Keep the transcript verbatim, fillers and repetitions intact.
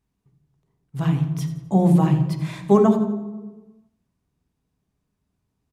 Weit, oh weit, wo noch